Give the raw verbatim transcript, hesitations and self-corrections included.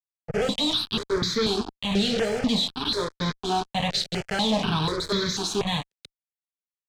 Rossos i Consell que lliura un discurs al poble per explicar les raons de l'assassinat.